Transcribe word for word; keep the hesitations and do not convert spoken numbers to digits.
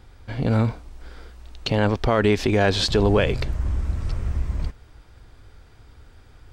You know, can't have a party if you guys are still awake.